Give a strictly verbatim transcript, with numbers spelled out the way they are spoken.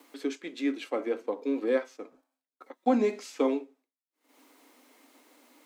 os seus pedidos, fazer a sua conversa, a conexão.